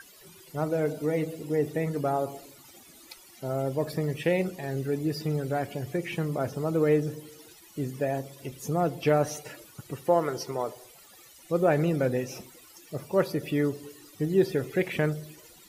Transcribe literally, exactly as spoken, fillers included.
Another great, great thing about uh, Vox-single chain and reducing your drivetrain friction by some other ways is that it's not just a performance mod. What do I mean by this? Of course, if you reduce your friction,